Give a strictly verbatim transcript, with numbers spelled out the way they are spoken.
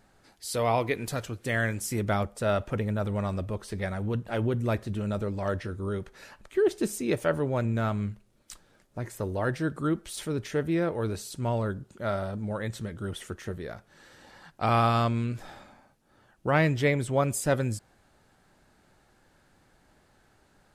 So I'll get in touch with Darren and see about uh, putting another one on the books again. I would I would like to do another larger group. I'm curious to see if everyone um, likes the larger groups for the trivia or the smaller, uh, more intimate groups for trivia. Um, Ryan James one seven